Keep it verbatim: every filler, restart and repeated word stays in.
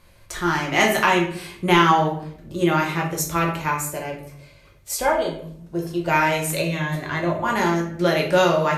time. As I'm now, you know, I have this podcast that I've started with you guys, and I don't want to let it go. I